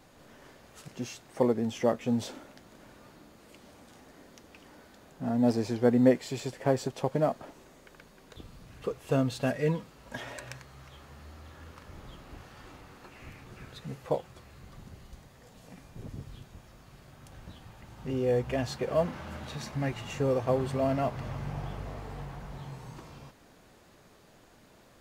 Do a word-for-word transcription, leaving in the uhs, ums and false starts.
Just follow the instructions, and as this is ready mixed, it's just a case of topping up. Put thermostat in. Just going to pop the uh, gasket on, just making sure the holes line up.